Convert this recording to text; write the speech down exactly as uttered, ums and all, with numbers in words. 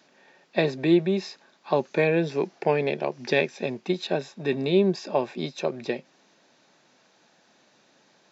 as babies our parents would point at objects and teach us the names of each object